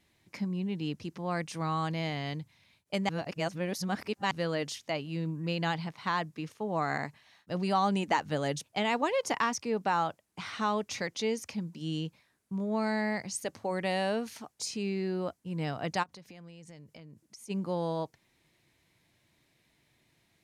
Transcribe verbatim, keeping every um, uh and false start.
community. People are drawn in in that village that you may not have had before. And we all need that village. And I wanted to ask you about how churches can be more supportive to, you know, adoptive families and, and single